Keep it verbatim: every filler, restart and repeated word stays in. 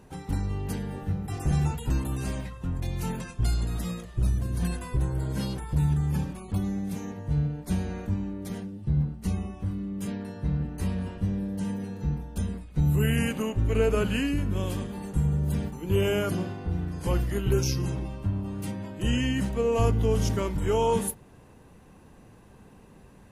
Выйду предалина, в небо погляжу и платочком пёст